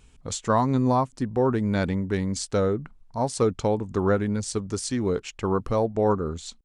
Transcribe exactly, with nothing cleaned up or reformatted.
A strong and lofty boarding netting being stowed also told of the readiness of the Sea Witch to repel boarders.